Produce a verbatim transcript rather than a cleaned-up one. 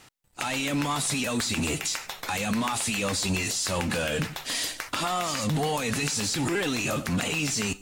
I am mafioosing it. I am mafioosing it so good. Oh boy, this is really amazing.